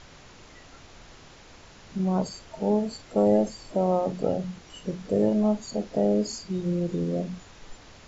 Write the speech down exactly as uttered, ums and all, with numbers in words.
Московская сага, четырнадцатая серия.